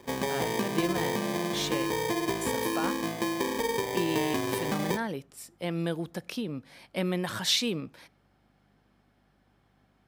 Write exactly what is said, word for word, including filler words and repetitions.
הילדים האלה ששפה היא פנומנלית, הם מרותקים, הם מנחשים.